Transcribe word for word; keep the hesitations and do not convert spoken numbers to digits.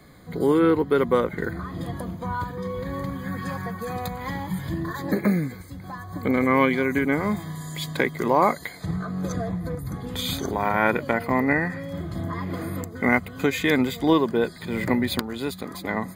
A little bit above here. And then all you gotta do now is take your lock, slide it back on there. You're gonna have to push in just a little bit because there's gonna be some resistance now.